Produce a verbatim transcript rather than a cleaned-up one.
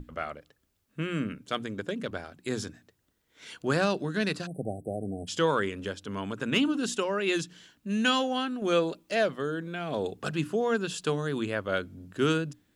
about it. Hmm, something to think about, isn't it? Well, we're going to talk about that in our story in just a moment. The name of the story is No One Will Ever Know. But before the story, we have a good